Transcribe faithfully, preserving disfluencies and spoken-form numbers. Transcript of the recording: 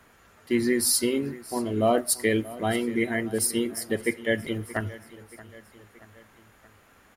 This is seen on a large scale flying behind the scenes depicted in front.